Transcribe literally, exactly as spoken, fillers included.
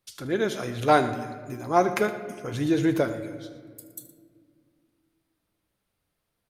costaneres a Islàndia, Dinamarca i les Illes Britàniques.